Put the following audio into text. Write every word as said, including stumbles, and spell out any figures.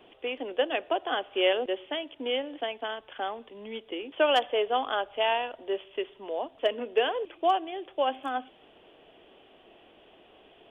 Ça nous donne un potentiel de cinq mille cinq cent trente nuitées sur la saison entière de six mois. Ça nous donne trois mille trois cents